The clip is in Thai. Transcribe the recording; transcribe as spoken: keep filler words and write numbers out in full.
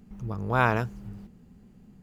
หวังว่านะ